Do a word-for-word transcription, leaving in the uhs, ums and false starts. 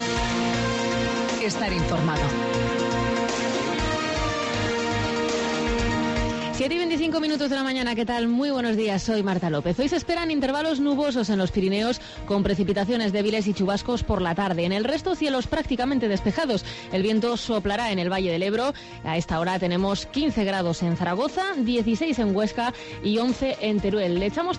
Estar informado. siete y veinticinco minutos de la mañana, ¿qué tal? Muy buenos días, soy Marta López. Hoy se esperan intervalos nubosos en los Pirineos con precipitaciones débiles y chubascos por la tarde. En el resto, cielos prácticamente despejados. El viento soplará en el Valle del Ebro. A esta hora tenemos quince grados en Zaragoza, dieciséis en Huesca y once en Teruel. Le echamos